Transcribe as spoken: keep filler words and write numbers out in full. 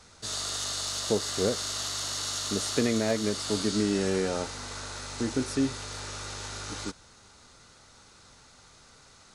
close to it. And the spinning magnets will give me a uh, frequency, which is